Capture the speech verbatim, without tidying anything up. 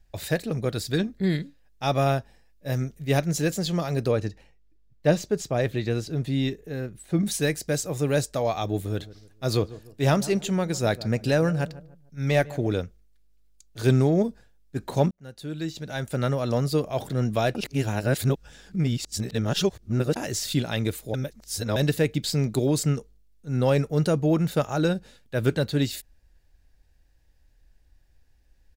auf Vettel, um Gottes Willen. Mhm. Aber ähm, wir hatten es letztens schon mal angedeutet. Das bezweifle ich, dass es irgendwie äh, fünf, sechs Best of the Rest Dauerabo wird. Also, wir haben es eben schon mal gesagt, McLaren hat mehr Kohle. Renault bekommt natürlich mit einem Fernando Alonso auch einen weiteren da ist viel eingefroren. Im Endeffekt gibt es einen großen neuen Unterboden für alle. Da wird natürlich